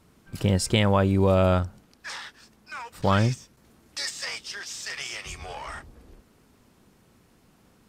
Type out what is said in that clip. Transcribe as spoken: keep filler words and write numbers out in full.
You can't scan while you uh no, flying? Please. This ain't your city anymore.